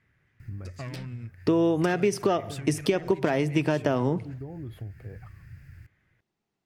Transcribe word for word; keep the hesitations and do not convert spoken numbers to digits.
तो मैं अभी इसको इसकी आपको प्राइस दिखाता हूँ।